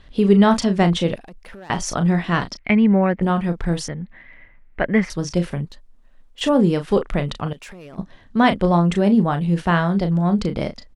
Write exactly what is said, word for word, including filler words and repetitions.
He would not have ventured a caress on her hat any more than on her person, but this was different. Surely a footprint on a trail might belong to anyone who found and wanted it.